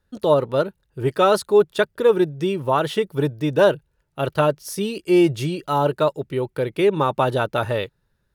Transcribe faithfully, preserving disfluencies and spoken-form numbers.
तौर पर, विकास को चक्रवृद्धि वार्षिक वृद्धि दर अर्थात सीएजीआर का उपयोग करके मापा जाता है।